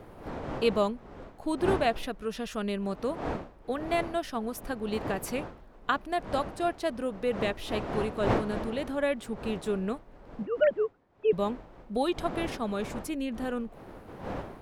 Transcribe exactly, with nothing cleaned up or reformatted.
এবং ক্ষুদ্র ব্যবসা প্রশাসনের মতো অন্যান্য সংস্থাগুলির কাছে আপনার ত্বকচর্চা দ্রব্যের ব্যবসায়িক পরিকল্পনা তুলে ধরার ঝুঁকির জন্য যোগাযোগ এবং বৈঠকের সময়সূচী নির্ধারণ করুন।